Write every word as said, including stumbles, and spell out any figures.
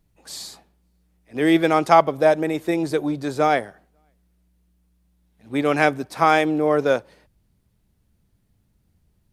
And there are even on top of that many things that we desire. And we don't have the time nor the